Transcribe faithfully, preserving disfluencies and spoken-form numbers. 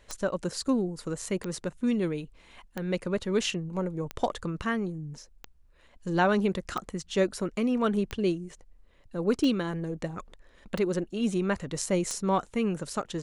of the schools for the sake of his buffoonery, and make a rhetorician one of your pot companions, allowing him to cut his jokes on anyone he pleased. A witty man, no doubt, but it was an easy matter to say smart things of such as